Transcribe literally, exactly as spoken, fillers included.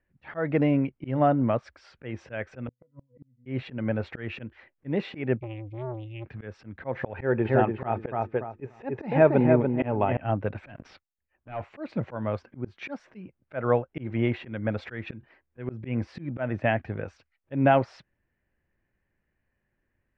targeting Elon Musk's SpaceX and the Federal Aviation Administration, initiated by activists and cultural heritage, heritage nonprofits, is set to have a new ally on the defense. Now, first and foremost, it was just the Federal Aviation Administration that was being sued by these activists, and now